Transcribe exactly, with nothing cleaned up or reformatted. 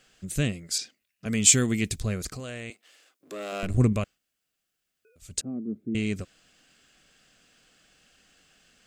things. I mean, sure, we get to play with clay, but what about photography, the